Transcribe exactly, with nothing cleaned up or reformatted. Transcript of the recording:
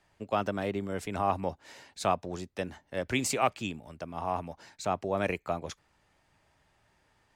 mukaan tämä Eddie Murphyn hahmo saapuu sitten, Prinssi Akeem on tämä hahmo, saapuu Amerikkaan, koska